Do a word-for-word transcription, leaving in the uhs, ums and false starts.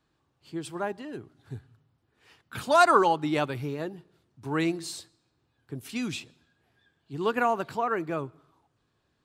Here's what I do. Clutter, on the other hand, brings confusion. You look at all the clutter and go,